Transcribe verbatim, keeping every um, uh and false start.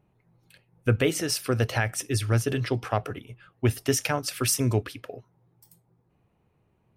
The basis for the tax is residential property, with discounts for single people.